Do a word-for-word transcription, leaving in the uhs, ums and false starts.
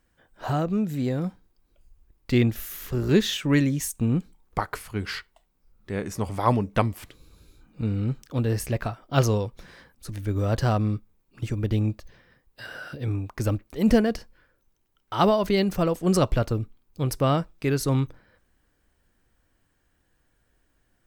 haben wir den frisch releaseden Backfrisch. Der ist noch warm und dampft. Mhm. Und er ist lecker. Also, so wie wir gehört haben, nicht unbedingt äh, im gesamten Internet, aber auf jeden Fall auf unserer Platte. Und zwar geht es um